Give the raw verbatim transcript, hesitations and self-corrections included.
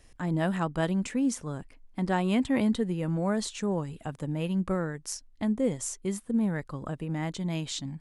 I know how budding trees look, and I enter into the amorous joy of the mating birds, and this is the miracle of imagination.